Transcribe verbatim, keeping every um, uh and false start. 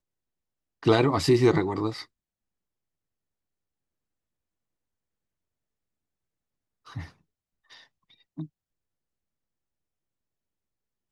Claro, así sí recuerdas.